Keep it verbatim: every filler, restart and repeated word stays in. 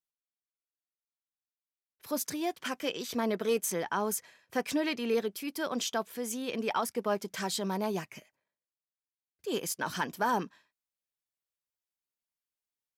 Frustriert packe ich meine Brezel aus, verknülle die leere Tüte und stopfe sie in die ausgebeulte Tasche meiner Jacke. Die ist noch handwarm.